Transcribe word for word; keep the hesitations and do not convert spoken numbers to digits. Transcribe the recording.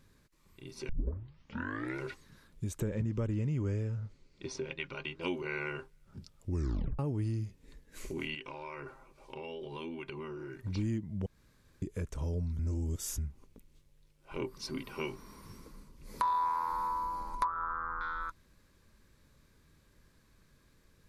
Is there... Is there anybody anywhere? Is there anybody nowhere? Where are we? We are all over the world. We want to be at home, knows. Home, sweet home.